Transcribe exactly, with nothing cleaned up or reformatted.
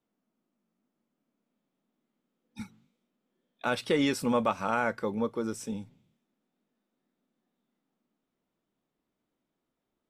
Acho que é isso, numa barraca, alguma coisa assim.